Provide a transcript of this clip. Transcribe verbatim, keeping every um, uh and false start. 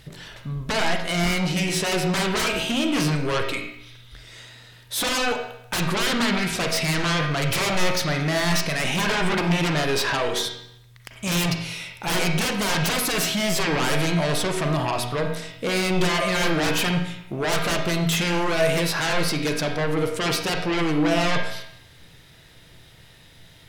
But, and he says, my right hand isn't working. So I grabbed my reflex hammer, my J MAX, my mask, and I head over to meet him at his house. And I get there just as he's arriving also from the hospital, and, uh, and I watch him walk up into uh, his house. He gets up over the first step really well.